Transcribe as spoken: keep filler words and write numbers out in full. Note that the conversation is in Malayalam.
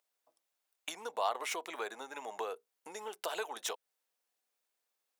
ഇന്ന് ബാർബർ ഷോപ്പിൽ വരുന്നതിന് മുമ്പ് നിങ്ങൾ തല കുളിച്ചോ?